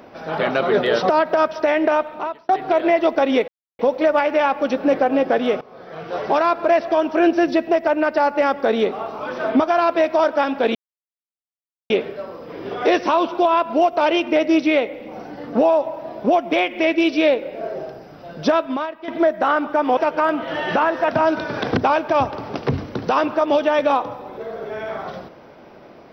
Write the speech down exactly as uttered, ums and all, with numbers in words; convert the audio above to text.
stand up India, startup, stand up, आप सब करने जो करिए, खोखले वायदे आपको जितने करने करिए, और आप प्रेस कॉन्फ्रेंसेस जितने करना चाहते हैं आप करिए, मगर आप एक और काम करिए, इस हाउस को आप वो तारीख दे दीजिए, वो वो डेट दे दीजिए जब मार्केट में दाम कम होगा, काम दाल का दाम दाल का दाम कम हो जाएगा,